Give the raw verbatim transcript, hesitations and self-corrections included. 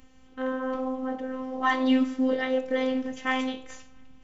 Uh, I don't know, what new food are you planning to try next?